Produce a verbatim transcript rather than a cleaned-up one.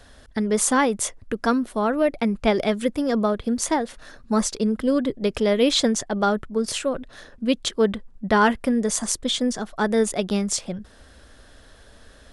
And besides, to come forward and tell everything about himself must include declarations about Bulstrode, which would darken the suspicions of others against him.